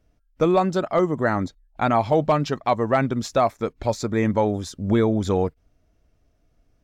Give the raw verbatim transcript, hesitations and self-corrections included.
the London Overground, and a whole bunch of other random stuff that possibly involves wheels or